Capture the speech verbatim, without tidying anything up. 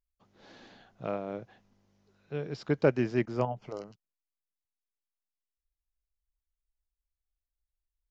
Euh, Est-ce que tu as des exemples?